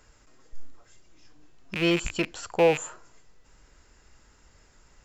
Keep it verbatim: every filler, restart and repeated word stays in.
вести псков